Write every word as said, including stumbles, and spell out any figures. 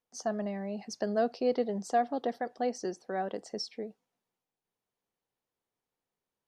Seminary has been located in several different places throughout its history.